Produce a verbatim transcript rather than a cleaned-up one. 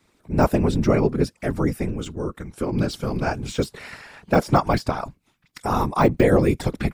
Nothing was enjoyable because everything was work and film this, film that. And it's just, that's not my style. Um, I barely took pictures.